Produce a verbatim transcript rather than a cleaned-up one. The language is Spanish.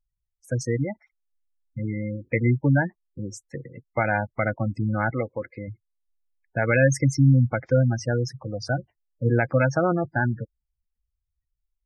esta serie, eh, película, este, para, para continuarlo, porque la verdad es que sí me impactó demasiado ese Colosal. El acorazado no tanto.